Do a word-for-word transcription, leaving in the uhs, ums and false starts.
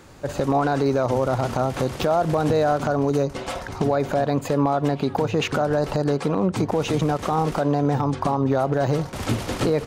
से मोना लीजा हो रहा था कि चार बंदे आकर मुझे हवाई फायरिंग से मारने की कोशिश कर रहे थे, लेकिन उनकी कोशिश नाकाम करने में हम कामयाब रहे। एक